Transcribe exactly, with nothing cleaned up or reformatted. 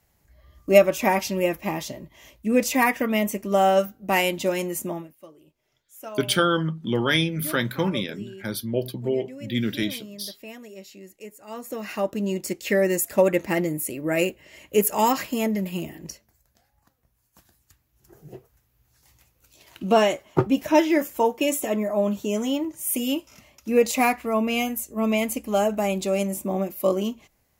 We have attraction, we have passion. You attract romantic love by enjoying this moment fully. So the term Lorraine Franconian probably, has multiple denotations. The, healing, the family issues, it's also helping you to cure this codependency, right? It's all hand in hand. But because you're focused on your own healing, see, you attract romance, romantic love by enjoying this moment fully.